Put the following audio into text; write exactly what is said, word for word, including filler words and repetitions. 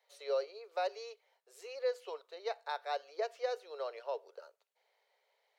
آسیایی ولی زیر سلطه اقلیتی از یونانی ها بودند.